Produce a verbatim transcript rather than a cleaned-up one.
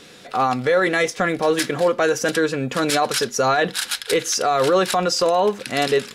Um, very nice turning puzzle. You can hold it by the centers and turn the opposite side. It's uh, really fun to solve, and it